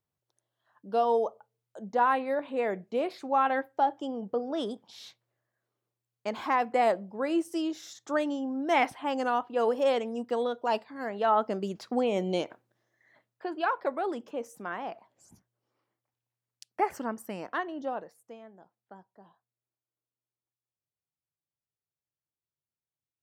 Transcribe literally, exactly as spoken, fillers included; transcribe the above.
Go dye your hair dishwater fucking bleach and have that greasy, stringy mess hanging off your head, and you can look like her, and y'all can be twin now. Because y'all can really kiss my ass. That's what I'm saying. I need y'all to stand the fuck up.